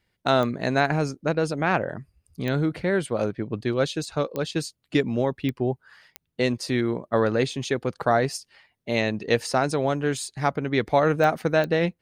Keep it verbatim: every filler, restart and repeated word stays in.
Um, and that has that doesn't matter. You know, who cares what other people do? Let's just ho- let's just get more people into a relationship with Christ. And if signs and wonders happen to be a part of that for that day,